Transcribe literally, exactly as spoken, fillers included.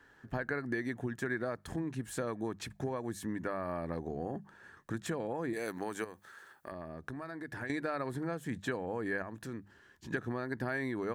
발가락 네 개 골절이라 통 깁스하고 집콕하고 있습니다라고. 그렇죠. 예, 뭐 저 아, 그만한 게 다행이다라고 생각할 수 있죠. 예, 아무튼 진짜 그만한 게 다행이고요.